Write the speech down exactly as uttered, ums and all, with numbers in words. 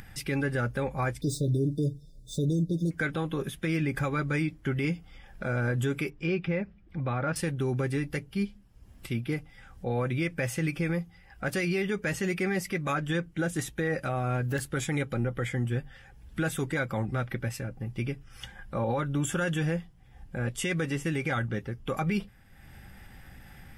इसके अंदर जाता हूँ, आज के शेड्यूल पे शेड्यूल पे क्लिक करता हूँ तो इस पे ये लिखा हुआ है भाई टुडे, जो कि एक है बारह से दो बजे तक की, ठीक है। और ये पैसे लिखे हुए। अच्छा, ये जो पैसे लिखे हुए इसके बाद जो है प्लस इस पे दस परसेंट या पंद्रह परसेंट जो है प्लस होके अकाउंट में आपके पैसे आते हैं, ठीक है। और दूसरा जो है छह बजे से लेके आठ बजे तक। तो अभी